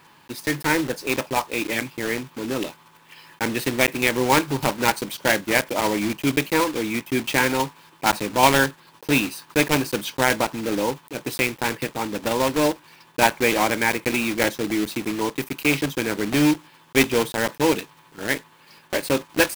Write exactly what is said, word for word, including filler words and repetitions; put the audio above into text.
Eastern Time. That's eight o'clock a m here in Manila. I'm just inviting everyone who have not subscribed yet to our YouTube account or YouTube channel, Pasay Baller. Please click on the subscribe button below. At the same time, hit on the bell logo. That way, automatically, you guys will be receiving notifications whenever new videos are uploaded. All right. All right. So let's